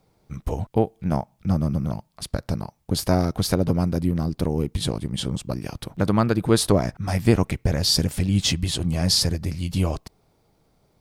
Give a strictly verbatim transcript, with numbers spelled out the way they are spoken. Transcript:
tempo? Oh no, no, no, no, no, aspetta no, questa, questa è la domanda di un altro episodio, mi sono sbagliato. La domanda di questo è: ma è vero che per essere felici bisogna essere degli idioti?